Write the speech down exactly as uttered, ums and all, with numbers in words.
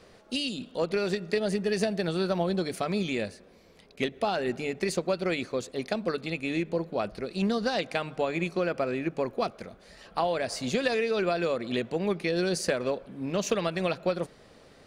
Y otro de los temas interesantes, nosotros estamos viendo que familias, que el padre tiene tres o cuatro hijos, el campo lo tiene que dividir por cuatro y no da el campo agrícola para dividir por cuatro. Ahora, si yo le agrego el valor y le pongo el criadero de cerdo, no solo mantengo las cuatro